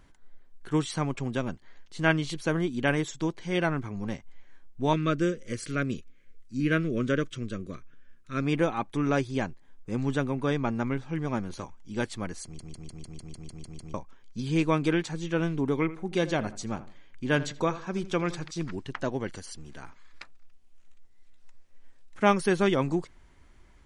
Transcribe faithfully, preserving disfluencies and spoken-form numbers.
그로시 사무총장은 지난 이십삼일 이란의 수도 테헤란을 방문해 모함마드 에슬라미 이란 원자력 청장과 아미르 압둘라히안 외무장관과의 만남을 설명하면서 이같이 말했습니다. 이해관계를 찾으려는 노력을 포기하지 않았지만 이란 측과 합의점을 찾지 못했다고 밝혔습니다. 프랑스에서 영국